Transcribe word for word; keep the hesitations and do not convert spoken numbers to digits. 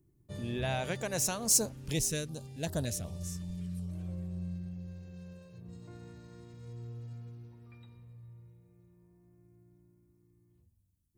La reconnaissance précède la connaissance.